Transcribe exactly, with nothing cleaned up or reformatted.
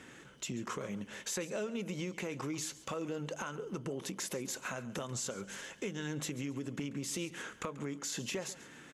to Ukraine, saying only the U K, Greece, Poland and the Baltic states had done so. In an interview with the B B C, Pubreek suggests